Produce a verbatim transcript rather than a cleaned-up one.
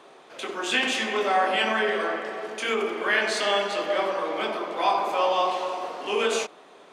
To present you with our Henry are two of the grandsons of Governor Winthrop Rockefeller, Louis